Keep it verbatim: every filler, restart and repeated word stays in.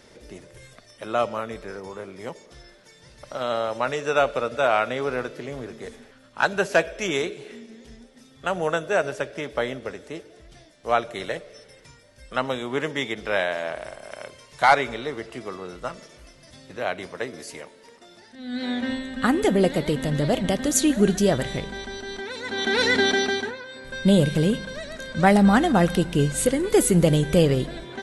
இருக்குது. எல்லா மானிட உடல்லையும் மனிதராக பிறந்த அனைவர் இடத்துலையும் இருக்கு. அந்த சக்தியை நாம் உணர்ந்து அந்த சக்தியை பயன்படுத்தி வாழ்க்கையில் நமக்கு விரும்புகின்ற காரியங்களில் வெற்றி கொள்வது தான் இது அடிப்படை விஷயம். அந்த விளக்கத்தை தந்தவர் டத்துஸ்ரீ குருஜி அவர்கள். நேயர்களே, வளமான வாழ்க்கைக்கு சிறந்த சிந்தனை தேவை.